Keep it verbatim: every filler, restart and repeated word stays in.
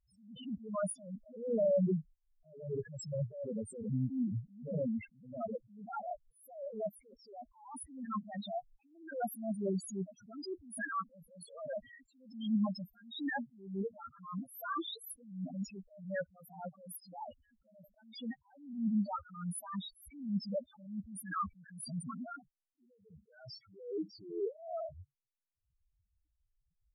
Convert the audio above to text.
for my son, and I wanted to customize that, and I said, mm-hmm, then we got it, we got it. So let's get to it. Awesome and confidential. And the listeners will receive a twenty percent off their first order. To redeem, head to function of beauty dot com slash scene and take their hair profile quiz today. Go to function of beauty dot com slash scene to get twenty percent off your custom formula. You know, the best way to, uh,